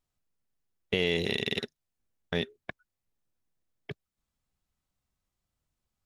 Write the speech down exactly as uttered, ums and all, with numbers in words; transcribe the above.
Et oui.